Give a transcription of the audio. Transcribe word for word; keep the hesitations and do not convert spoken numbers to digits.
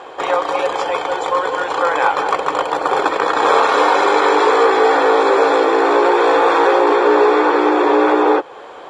The O P at the Saint Louis will reverse burnout.